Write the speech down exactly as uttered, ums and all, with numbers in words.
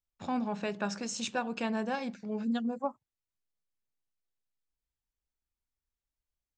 Prendre, en fait, parce que si je pars au Canada, ils pourront venir me voir.